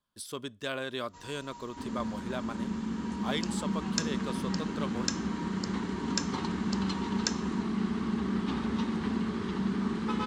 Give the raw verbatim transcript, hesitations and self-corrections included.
ବିଶ୍ୱବିଦ୍ୟାଳୟରେ ଅଧ୍ୟୟନ କରୁଥିବା ମହିଳାମାନେ ଆଇନ ସପକ୍ଷରେ ଏକ ସ୍ୱତନ୍ତ୍ର ମୋର୍ଚ୍ଚା